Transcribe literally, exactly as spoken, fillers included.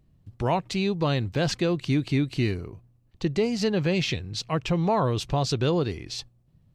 Brought to you by Invesco Q Q Q. Today's innovations are tomorrow's possibilities.